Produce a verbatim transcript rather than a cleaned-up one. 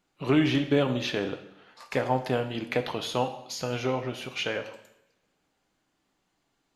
Rue Gilbert Michel, quarante et un mille quatre cents Saint-Georges-sur-Cher